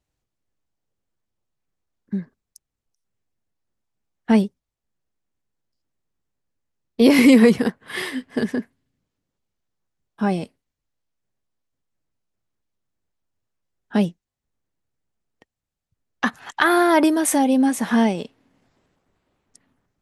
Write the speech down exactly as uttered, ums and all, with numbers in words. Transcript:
うん。はい。いやいやいや。はい。はい。あ、あー、あります、あります。はい。